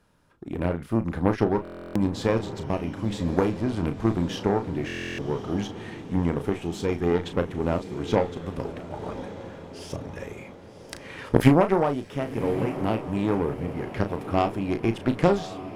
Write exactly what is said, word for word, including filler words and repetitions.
The United Food and Commercial Workers Union says it's about increasing wages and improving store conditions for workers. Union officials say they expect to announce the results of the vote on Sunday. If you wonder why you can't get a late night meal or maybe a cup of coffee, it's because